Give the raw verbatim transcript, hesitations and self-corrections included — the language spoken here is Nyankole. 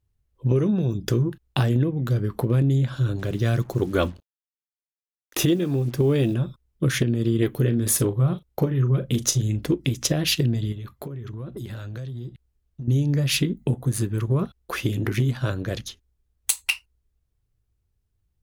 Buri muntu aine obugabe kuba n'ihanga ry'arikurugamu. Tihaine muntu weena oshemereire kuremesibwa kukorerwa ekintu ekyashemereire kukorerwa ihanga rye ningashi okuzibirwa kuhindura ihanga rye.